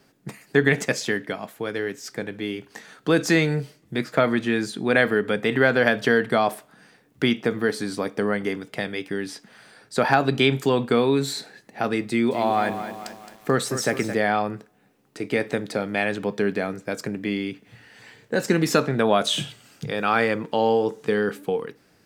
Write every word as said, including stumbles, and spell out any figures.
they're going to test Jared Goff, whether it's going to be blitzing, mixed coverages, whatever. But they'd rather have Jared Goff beat them versus like the run game with Cam Akers. So how the game flow goes, how they do on first and second down to get them to manageable third downs, that's going to be that's going to be something to watch. And I am all there for it.